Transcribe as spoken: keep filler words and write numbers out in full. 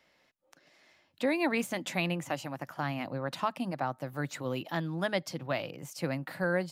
During a recent training session with a client, we were talking about the virtually unlimited ways to encourage